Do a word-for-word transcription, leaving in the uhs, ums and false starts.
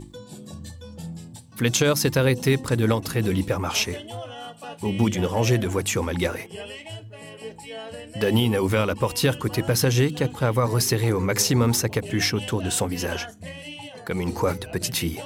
Fletcher s'est arrêté près de l'entrée de l'hypermarché, au bout d'une rangée de voitures mal garées. Danny n'a ouvert la portière côté passager qu'après avoir resserré au maximum sa capuche autour de son visage, comme une coiffe de petite fille.